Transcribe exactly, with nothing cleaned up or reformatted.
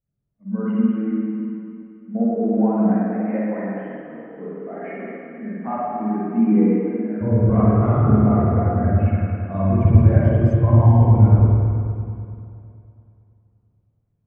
emergency, mobile one, and I think ambulance for the fire station, and possibly the V A is in there. Oh, the Rock Rockford Fire Fire Ranch, uh, which was actually spun off of another